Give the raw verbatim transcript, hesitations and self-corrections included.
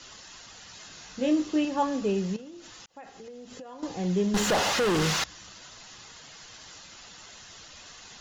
Lim Quee Hong Daisy, Quek Ling Kiong and Lim Seok Hui.